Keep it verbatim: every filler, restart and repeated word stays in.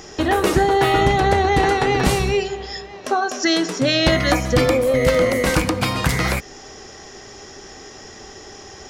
Fosse's here to stay.